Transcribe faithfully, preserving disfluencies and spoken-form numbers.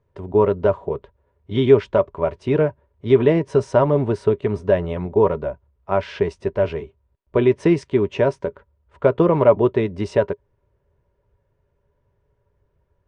в город Дахот. Ее штаб-квартира является самым высоким зданием города, аж шесть этажей. Полицейский участок, в котором работает десяток